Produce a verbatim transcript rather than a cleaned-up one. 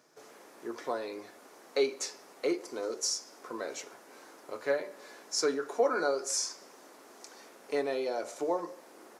you're playing eight eighth notes per measure. Okay? So your quarter notes in a uh, four